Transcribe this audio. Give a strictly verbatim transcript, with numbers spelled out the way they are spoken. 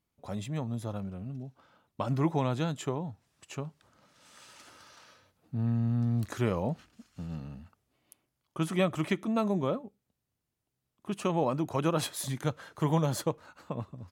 관심이 없는 사람이라면 뭐 만두를 권하지 않죠. 그렇죠? 음, 그래요. 음. 그래서 그냥 그렇게 끝난 건가요? 그렇죠. 뭐 완전 거절하셨으니까 그러고 나서